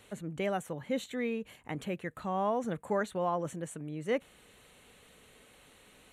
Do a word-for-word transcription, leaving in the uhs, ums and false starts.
some De La Soul history, and take your calls. And of course, we'll all listen to some music.